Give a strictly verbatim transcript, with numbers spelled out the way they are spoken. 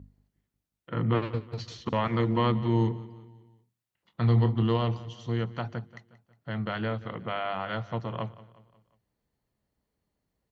آه، بس وعندك برضو عندك برضو اللي هو الخصوصية بتاعتك، فاهم، بقى عليها بقى عليها خطر أكتر.